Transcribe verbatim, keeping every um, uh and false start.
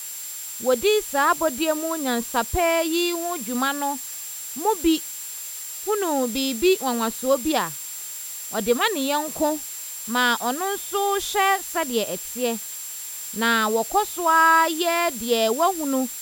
wɔdi saa abɔdeɛ mu nyansapɛ yi ho dwuma no mu bi hunu biribi nwanwasoɔ bi a ɔde ma ne yɔnko ma ɔno nso hyɛ sɛdeɛ ɛteɛ, na wɔkɔ so ara yɛ deɛ wɔahunu